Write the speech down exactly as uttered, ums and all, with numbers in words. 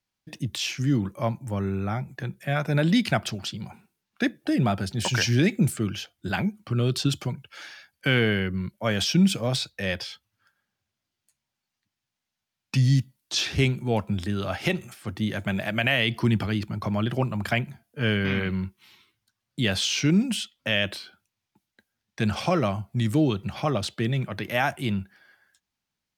i tvivl om, hvor lang den er. Den er lige knap to timer. Det, det er en meget passende. Jeg synes okay. ikke, den føles lang på noget tidspunkt. Øhm, og jeg synes også, at de ting, hvor den leder hen, fordi at man, man er ikke kun i Paris, man kommer lidt rundt omkring. Øhm, mm. Jeg synes, at den holder niveauet, den holder spænding, og det er en